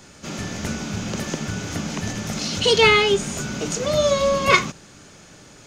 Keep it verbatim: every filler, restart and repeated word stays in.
Hey guys, it's me!